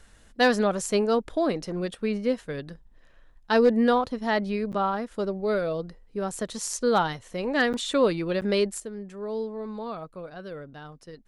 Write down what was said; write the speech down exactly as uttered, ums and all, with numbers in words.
There was not a single point in which we differed. I would not have had you by for the world. You are such a sly thing. I am sure you would have made some droll remark or other about it.